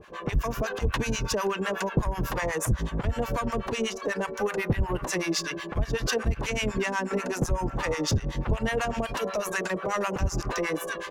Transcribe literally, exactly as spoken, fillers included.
If I fuck your bitch, I would never come fast. Man, if I'm a bitch, then I put it in rotation. Mas eu tinha game, yeah, niggas on passion. Quando era uma two thousand, nem barra as testa.